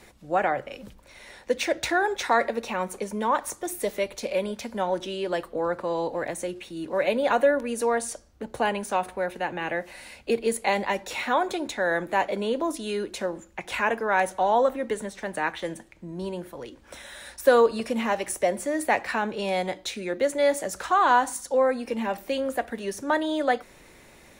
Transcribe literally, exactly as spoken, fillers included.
What are they? The tr- term chart of accounts is not specific to any technology like Oracle or S A P or any other resource planning software for that matter. It is an accounting term that enables you to categorize all of your business transactions meaningfully. So you can have expenses that come in to your business as costs, or you can have things that produce money like